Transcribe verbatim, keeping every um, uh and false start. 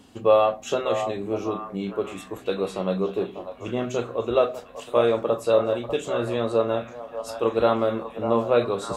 Liczba przenośnych wyrzutni i pocisków tego samego typu. W Niemczech od lat trwają prace analityczne związane z programem nowego systemu